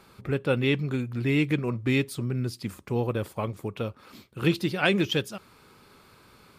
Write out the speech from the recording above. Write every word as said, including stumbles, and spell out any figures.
komplett daneben gelegen und B, zumindest die Tore der Frankfurter richtig eingeschätzt.